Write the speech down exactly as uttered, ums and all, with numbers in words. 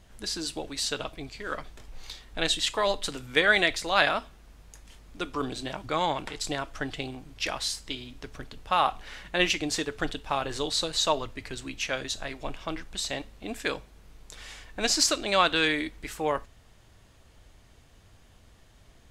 This is what we set up in Cura. And as we scroll up to the very next layer, the brim is now gone. It's now printing just the, the printed part. And as you can see, the printed part is also solid because we chose a one hundred percent infill. And this is something I do before